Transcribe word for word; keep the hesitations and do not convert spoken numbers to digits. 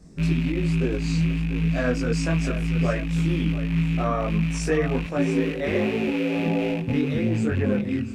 to use this as a sense of like key. Um, say we're playing the A, the A's are going to be